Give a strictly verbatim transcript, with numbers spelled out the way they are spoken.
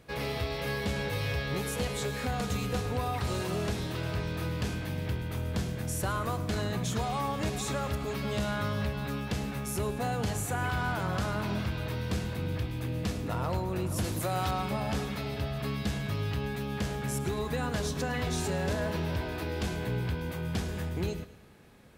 Nic nie przychodzi do głowy. Samotny człowiek w środku dnia, zupełnie sam. Na ulicy dwa, zgubione szczęście. Nikt